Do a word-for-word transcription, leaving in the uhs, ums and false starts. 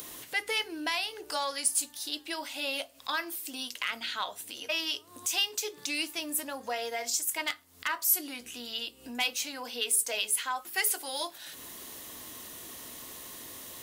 But their main goal is to keep your hair on fleek and healthy. They tend to do things in a way that is just going to absolutely make sure your hair stays healthy. First of all,